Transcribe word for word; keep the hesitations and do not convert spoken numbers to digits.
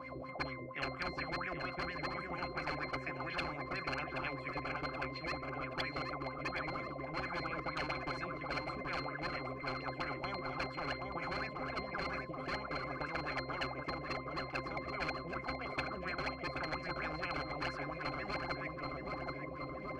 Et en cas, si vous voulez, on va trouver des mots pour représenter que c'est déjà montré. Voilà, pareil, il suffit de la correction. On peut trouver les autres mots. On va les représenter dans la prochaine qui va être super bon. Et vous pouvez bien sûr le prendre, le mettre sur le point. Je vous laisse toute la vidéo en description. Je vous présente avec moi le concept de la quatre cents. Il faut qu'on se bouge, on se fait plaisir. On va commencer à vous montrer.